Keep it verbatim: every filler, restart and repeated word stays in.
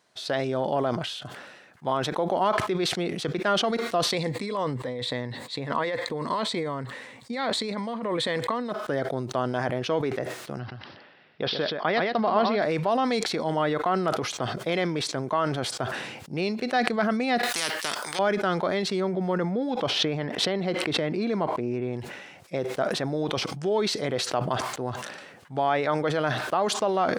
se ei ole olemassa. Vaan se koko aktivismi, se pitää sovittaa siihen tilanteeseen, siihen ajettuun asiaan ja siihen mahdolliseen kannattajakuntaan nähden sovitettuna. Jos se ajettava asia ei valmiiksi omaa jo kannatusta enemmistön kansasta, niin pitääkin vähän miettiä, että vaaditaanko ensin jonkunmoinen muutos siihen sen hetkiseen ilmapiiriin, että se muutos voisi edes tapahtua. Vai onko siellä taustalla